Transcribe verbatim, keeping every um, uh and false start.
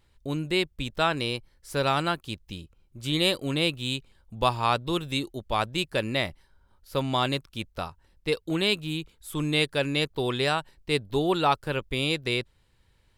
उं'दे पिता ने सराह्‌ना कीती जि'नें उ'नें गी बहादुर दी उपाधि कन्नै सम्मानत कीता ते उ'नें गी सुन्ने कन्नै तोलेआ ते दो लक्ख रपेंऽ दे